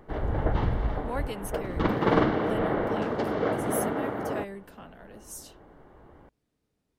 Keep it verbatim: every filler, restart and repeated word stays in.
Morgan's character, Leonard Blake, is a semi-retired con artist.